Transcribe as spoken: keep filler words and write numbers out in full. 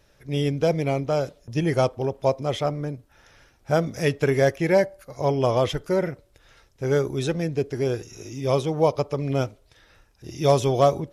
Niinde minä da diligat bulup katnaşam men. Hem eytirge kirek, Allah'a şükür. Tege özüm indi tege yazı vakıtımni yazıga